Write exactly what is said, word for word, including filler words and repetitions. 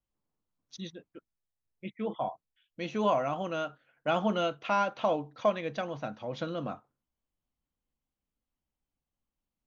机身没修好，没修好，然后呢，然后呢，他靠靠那个降落伞逃生了嘛。